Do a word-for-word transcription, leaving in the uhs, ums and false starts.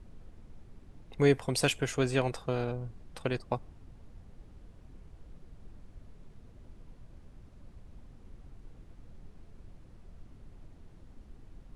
Oui, comme ça, je peux choisir entre, euh, entre les trois.